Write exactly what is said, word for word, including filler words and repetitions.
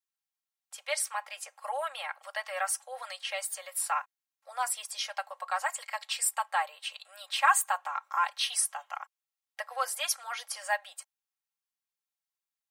Теперь смотрите, кроме вот этой раскованной части лица, у нас есть еще такой показатель, как чистота речи. Не частота, а чистота. Так вот, здесь можете забить.